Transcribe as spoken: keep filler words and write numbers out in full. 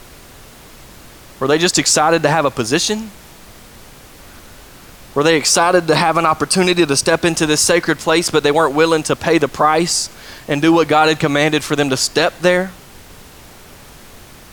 Were they just excited to have a position? Were they excited to have an opportunity to step into this sacred place, but they weren't willing to pay the price and do what God had commanded for them to step there?